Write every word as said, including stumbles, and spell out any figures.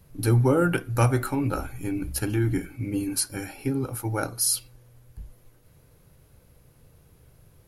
The word Bavikonda in Telugu means a hill of wells.